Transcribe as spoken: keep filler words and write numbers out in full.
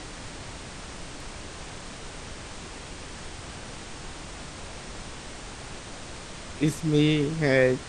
इसमें है